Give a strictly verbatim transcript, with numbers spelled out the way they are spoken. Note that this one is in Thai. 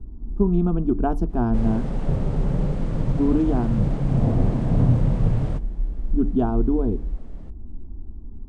พรุ่งนี้มันเป็นหยุดราชการนะรู้หรือยังหยุดยาวด้วย